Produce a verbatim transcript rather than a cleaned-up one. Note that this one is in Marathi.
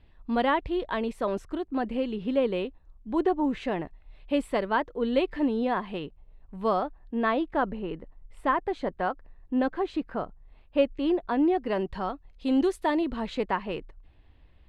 मराठी आणि संस्कृतमध्ये लिहिलेले बुधभूषण हे सर्वात उल्लेखनीय आहे व नायिकाभेद, सातशतक, नखशिख हे तीन अन्य ग्रंथ हिंदुस्तानी भाषेत आहेत.